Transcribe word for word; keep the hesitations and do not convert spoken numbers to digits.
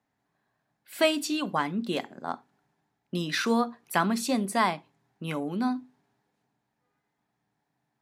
飞机晚点了，你说咱们现在牛呢？